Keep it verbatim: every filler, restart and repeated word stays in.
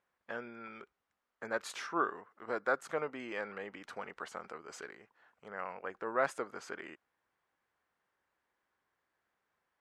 and and that's true, but that's going to be in maybe twenty percent of the city. You know, like the rest of the city